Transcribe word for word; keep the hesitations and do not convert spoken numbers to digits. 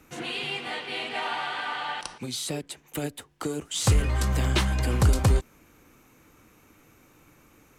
Мы сядем в эту карусель, да, там как бы